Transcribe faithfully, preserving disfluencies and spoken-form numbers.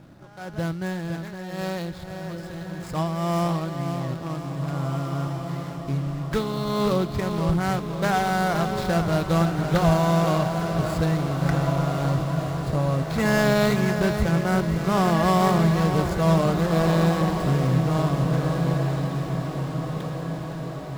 قدمش انسانی آنها این دو که محبت شود آنگاه حسینم تا کی به تمنای وصال